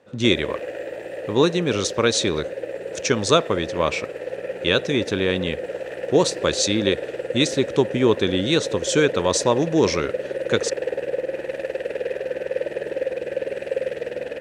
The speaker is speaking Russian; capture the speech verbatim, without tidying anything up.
дерево. Владимир же спросил их: в чем заповедь ваша? И ответили они: пост по силе, если кто пьет или ест, то все это во славу Божию, как